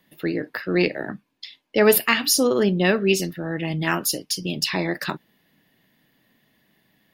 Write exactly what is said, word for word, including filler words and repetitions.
for your career. There was absolutely no reason for her to announce it to the entire company.